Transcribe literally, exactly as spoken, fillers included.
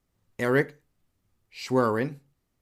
Eric Schwerin,